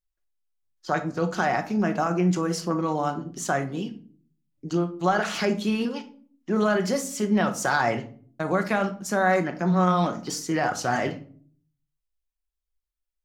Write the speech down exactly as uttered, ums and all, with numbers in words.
So I can go kayaking. My dog enjoys swimming along beside me. Do a lot of hiking. Do a lot of just sitting outside. I work outside and I come home and I just sit outside.